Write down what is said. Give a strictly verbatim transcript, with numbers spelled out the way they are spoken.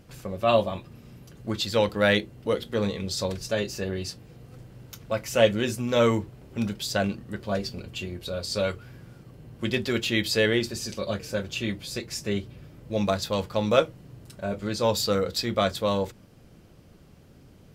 from a valve amp, which is all great, works brilliant in the solid state series. Like I say, there is no one hundred percent replacement of tubes there, so we did do a tube series. This is, like I said, a tube sixty one by twelve combo. Uh, there is also a two by twelve